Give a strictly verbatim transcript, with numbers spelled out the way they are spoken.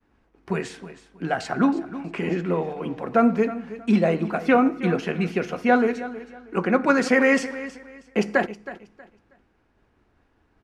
Pues la salud, que es lo importante, y la educación y los servicios sociales. Lo que no puede ser es esta